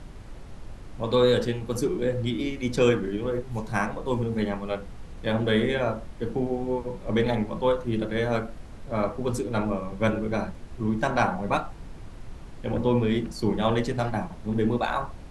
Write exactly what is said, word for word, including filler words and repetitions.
Bọn tôi ở trên quân sự ấy, nghĩ đi chơi bởi vì lúc đấy một tháng bọn tôi mới được về nhà một lần. Thì hôm đấy ờ, cái khu ở bên ngành bọn tôi thì là cái ờ, ờ, khu quân sự nằm ở gần với cả núi Tam Đảo ngoài Bắc. Thì bọn tôi mới rủ nhau lên trên Tam Đảo lúc đấy mưa bão.